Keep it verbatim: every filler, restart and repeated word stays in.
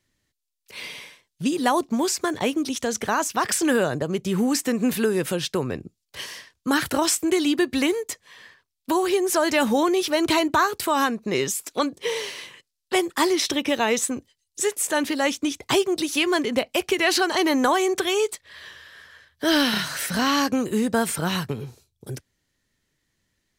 Wie laut muss man eigentlich das Gras wachsen hören, damit die hustenden Flöhe verstummen? Macht rostende Liebe blind? Wohin soll der Honig, wenn kein Bart vorhanden ist? Und wenn alle Stricke reißen, sitzt dann vielleicht nicht eigentlich jemand in der Ecke, der schon einen neuen dreht? Ach, Fragen über Fragen.